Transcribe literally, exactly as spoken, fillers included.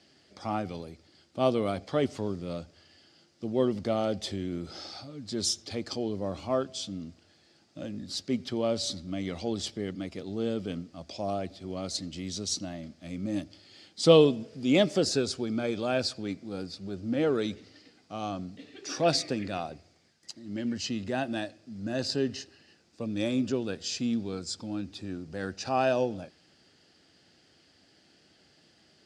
privately. Father, I pray for the the Word of God to just take hold of our hearts and, and speak to us. May your Holy Spirit make it live and apply to us in Jesus' name. Amen. So the emphasis we made last week was with Mary um, trusting God. Remember, she'd gotten that message from the angel that she was going to bear a child.